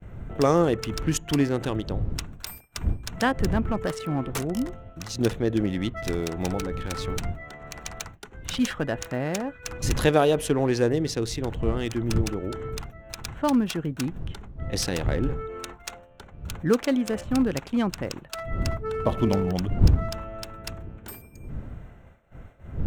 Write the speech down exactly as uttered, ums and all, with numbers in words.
Plein, et puis plus tous les intermittents. Date d'implantation en Drôme. dix-neuf mai deux mille huit, euh, au moment de la création. Chiffre d'affaires. C'est très variable selon les années, mais ça oscille entre un et deux millions d'euros. Forme juridique. S A R L. Localisation de la clientèle. Partout dans le monde.